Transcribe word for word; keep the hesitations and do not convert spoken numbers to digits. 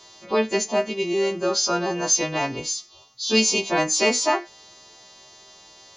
Puerto está dividido en dos zonas nacionales, Suiza y francesa,